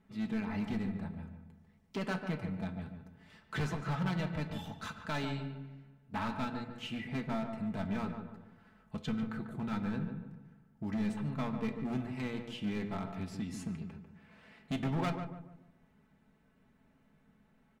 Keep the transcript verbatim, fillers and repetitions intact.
있는지를 알게 된다면, 깨닫게 된다면, 그래서 그 하나님 앞에 더 가까이 나가는 기회가 된다면 어쩌면 그 고난은 우리의 삶 가운데 은혜의 기회가 될 수 있습니다. 이 느부갓